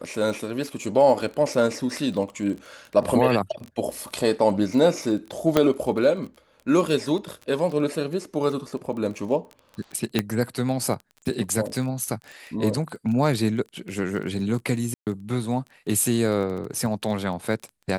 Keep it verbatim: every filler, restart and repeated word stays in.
C'est un service que tu vends en réponse à un souci. Donc, tu, la première Voilà. étape pour f- créer ton business, c'est trouver le problème, le résoudre et vendre le service pour résoudre ce problème, tu vois? C'est exactement ça. C'est Ouais, exactement ça. Et ouais, donc, moi, j'ai lo- je- je- j'ai localisé le besoin et c'est euh, c'est en Tanger, en fait. C'est à